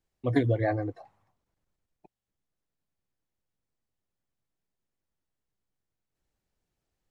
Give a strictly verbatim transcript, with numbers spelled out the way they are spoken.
ما تقدر يعني يا مدحت.